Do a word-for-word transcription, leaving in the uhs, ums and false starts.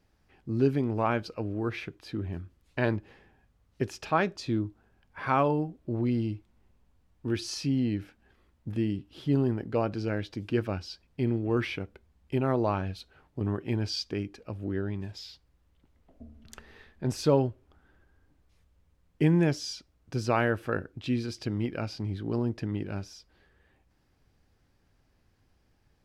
living lives of worship to him. And it's tied to how we receive the healing that God desires to give us in worship in our lives when we're in a state of weariness. And so in this desire for Jesus to meet us, and he's willing to meet us,